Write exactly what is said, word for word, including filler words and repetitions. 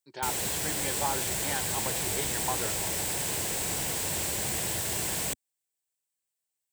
on top and screaming as loud as you can how much you hate your mother-in-law.